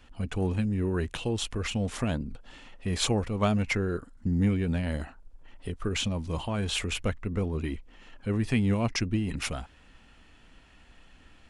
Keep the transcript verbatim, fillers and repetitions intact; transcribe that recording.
I told him you were a close personal friend, a sort of amateur millionaire, a person of the highest respectability, everything you ought to be, in fact.